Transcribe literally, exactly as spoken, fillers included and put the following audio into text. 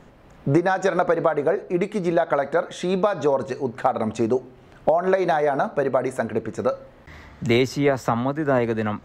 ദിനാചരണ പരിപാടികൾ ഇടുക്കി ജില്ലാ കളക്ടർ ഷീബ ജോർജ് ഉദ്ഘാടനം ചെയ്തു. ഓൺലൈനായാണ് പരിപാടി സംഘടിപ്പിച്ചത്. ദേശീയ സമ്മതിദായക ദിനം